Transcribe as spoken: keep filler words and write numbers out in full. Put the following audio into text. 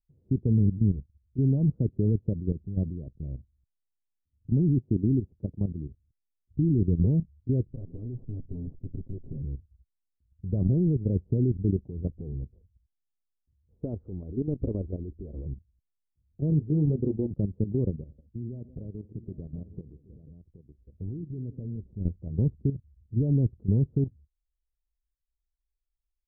считанные дни, и нам хотелось объять необъятное. Мы веселились как могли, пили вино и отправлялись на поиски приключений. Домой возвращались далеко за полночь. Сашу Марина провожали первым. Он жил на другом конце города, и я отправился туда на автобусе. Выйдя на конечной остановке, я нос к носу